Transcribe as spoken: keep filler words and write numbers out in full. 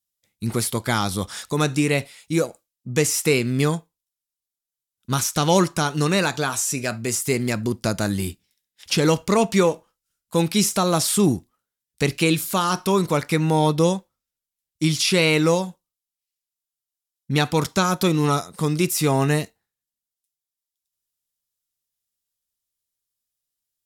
in questo caso, come a dire io bestemmio, ma stavolta non è la classica bestemmia buttata lì, ce l'ho proprio con chi sta lassù, perché il fato in qualche modo, il cielo mi ha portato in una condizione